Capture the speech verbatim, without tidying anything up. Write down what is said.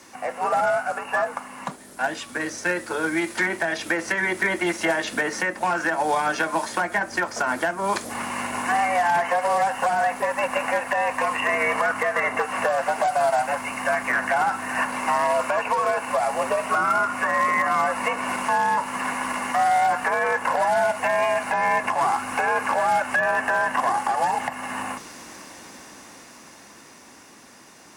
Êtes-vous là, à Béchel? H B C huit huit, H B C huit huit, ici H B C trois zéro un, je vous reçois quatre sur cinq, à vous. Oui, euh, je vous reçois avec des difficultés, comme j'ai mentionné tout, euh, tout à l'heure avec cinq K. Euh, ben, je vous reçois, vous êtes là, c'est euh, six deux trois deux deux trois, deux trois deux deux trois, à vous.